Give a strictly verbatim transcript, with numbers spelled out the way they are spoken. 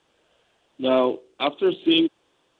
Now, after seeing